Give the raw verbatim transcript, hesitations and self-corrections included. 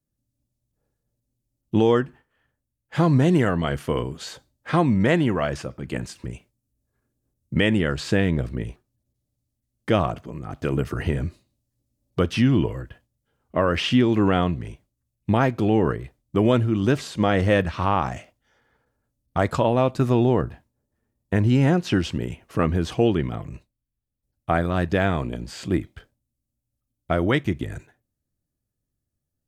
Lord, how many are my foes? How many rise up against me? Many are saying of me, God will not deliver him. But you, Lord, are a shield around me, my glory, the one who lifts my head high. I call out to the Lord, and he answers me from his holy mountain. I lie down and sleep. I wake again,